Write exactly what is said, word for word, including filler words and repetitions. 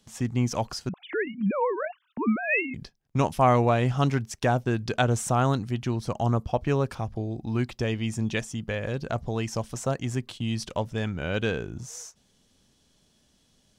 Sydney's Oxford Street. Not far away, hundreds gathered at a silent vigil to honour popular couple Luke Davies and Jessie Baird. A police officer is accused of their murders.